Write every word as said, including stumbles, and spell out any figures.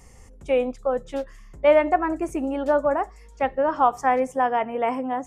చేయించుకోవచ్చు. లేదంటే మనకి సింగిల్గా కూడా చక్కగా హాఫ్ శారీస్లా కానీ లెహెంగాస్